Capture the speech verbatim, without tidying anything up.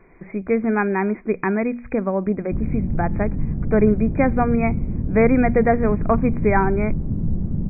Myslíte, že mám na mysli americké voľby dvetisícdvadsať, ktorým víťazom je, veríme teda, že už oficiálne,